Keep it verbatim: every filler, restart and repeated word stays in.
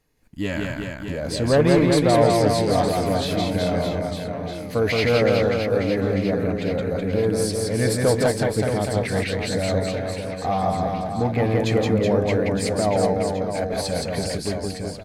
Yeah, yeah, yeah. yeah. So yeah. ready so spells for sure. It is, it is still technically concentration. So um, we'll get into it more during the spell episode.